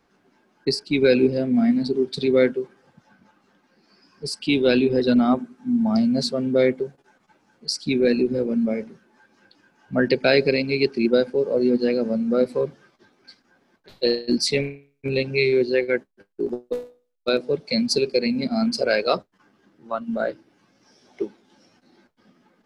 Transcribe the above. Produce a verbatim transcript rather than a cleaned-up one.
इसकी वैल्यू है minus root three by two, इसकी वैल्यू है जनाब माइनस वन बाई टू, इसकी वैल्यू है वन बाई टू। मल्टीप्लाई करेंगे ये थ्री बाई फोर और ये हो जाएगा वन बाई फोर। एलसीएम लेंगे ये हो जाएगा टू बाई फोर, कैंसिल करेंगे आंसर आएगा वन बाई टू।